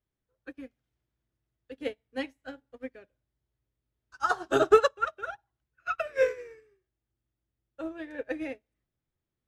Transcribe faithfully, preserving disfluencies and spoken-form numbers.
Okay. Okay, next up. Oh my god. Oh, oh my god. Okay.